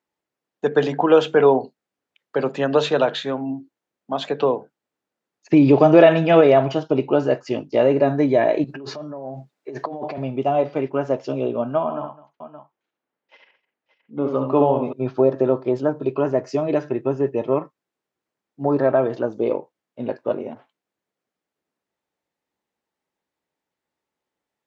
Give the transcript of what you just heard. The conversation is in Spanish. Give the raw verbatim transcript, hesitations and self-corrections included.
de películas, pero pero tiendo hacia la acción más que todo. Sí, yo cuando era niño veía muchas películas de acción, ya de grande ya incluso no, es como que me invitan a ver películas de acción y yo digo: "No, no, no, no, no". No son como mi mi fuerte, lo que es las películas de acción y las películas de terror, muy rara vez las veo en la actualidad.